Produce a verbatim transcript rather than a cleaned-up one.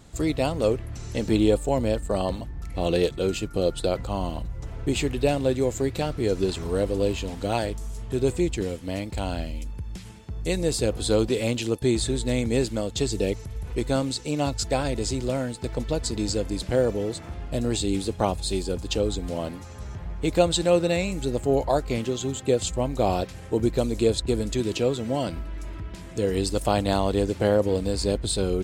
Free download in P D F format from Holly at Lotion Pubs dot com. Be sure to download your free copy of this revelational guide to the future of mankind. In this episode, the Angel of Peace, whose name is Melchizedek, becomes Enoch's guide as he learns the complexities of these parables and receives the prophecies of the Chosen One. He comes to know the names of the four archangels whose gifts from God will become the gifts given to the Chosen One. There is the finality of the parable in this episode.